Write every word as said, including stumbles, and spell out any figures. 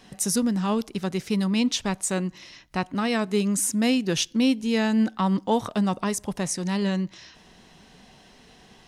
Zusammenhalt über die Phänomen schwätzen, dat neuerdings méi durch Medien an auch in als professionellen